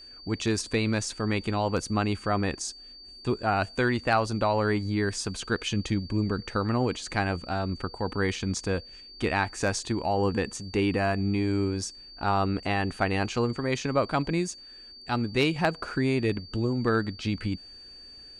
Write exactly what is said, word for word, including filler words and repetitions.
which is famous for making all of its money from its th- uh, thirty thousand dollars a year subscription to Bloomberg Terminal, which is kind of um, for corporations to get access to all of its data, news, um, and financial information about companies. Um, they have created Bloomberg G P T.